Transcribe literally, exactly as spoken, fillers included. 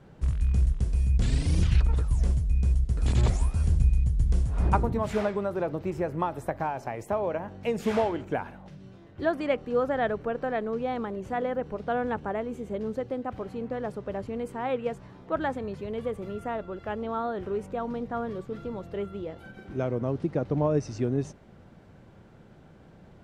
A continuación, algunas de las noticias más destacadas a esta hora en su móvil Claro. Los directivos del aeropuerto La Nubia de Manizales reportaron la parálisis en un setenta por ciento de las operaciones aéreas por las emisiones de ceniza del volcán Nevado del Ruiz, que ha aumentado en los últimos tres días. La aeronáutica ha tomado decisiones